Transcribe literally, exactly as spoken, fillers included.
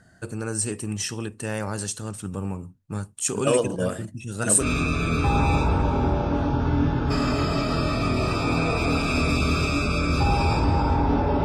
لكن انا زهقت من الشغل بتاعي وعايز اشتغل في البرمجة. ما لا تقول لي كده، والله. كنت شغال انا في بص إيه؟